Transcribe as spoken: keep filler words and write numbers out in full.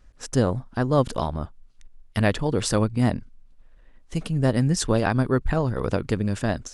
Still, I loved Alma, and I told her so again, thinking that in this way I might repel her without giving offense.